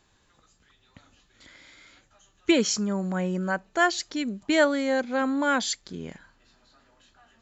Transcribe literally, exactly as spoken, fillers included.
песня у моей наташки белые ромашки